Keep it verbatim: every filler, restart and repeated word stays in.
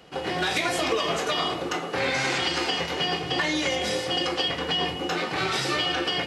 Now give us some blowers, come on.